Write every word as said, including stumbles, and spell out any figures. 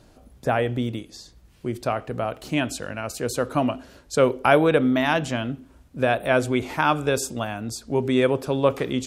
diabetes. We've talked about cancer and osteosarcoma. So I would imagine that as we have this lens, we'll be able to look at each